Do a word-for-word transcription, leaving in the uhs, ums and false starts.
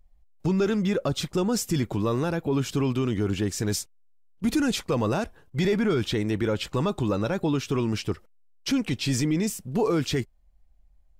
Bunların bir açıklama stili kullanılarak oluşturulduğunu göreceksiniz. Bütün açıklamalar birebir ölçeğinde bir açıklama kullanarak oluşturulmuştur. Çünkü çiziminiz bu ölçek